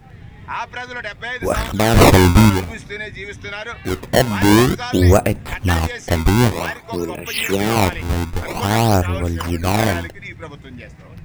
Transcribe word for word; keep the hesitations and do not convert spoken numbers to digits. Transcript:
ఆ ప్రజలు డెబ్బై ఐదు సంవత్సరాలు జీవిస్తున్నారు. ప్రభుత్వం చేస్తారు.